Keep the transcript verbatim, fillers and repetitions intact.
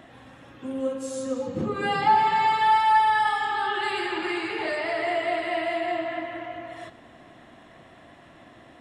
What's so proudly we